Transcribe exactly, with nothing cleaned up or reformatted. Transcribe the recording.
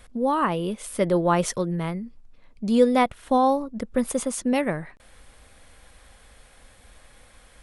"Why," said the wise old man, "do you let fall the princess's mirror?"